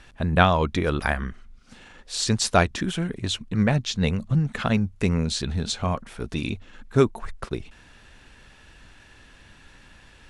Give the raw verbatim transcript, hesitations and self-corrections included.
And now, dear lamb, since thy tutor is imagining unkind things in his heart for thee, go quickly,